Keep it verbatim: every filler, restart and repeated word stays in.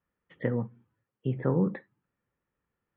Still, he thought.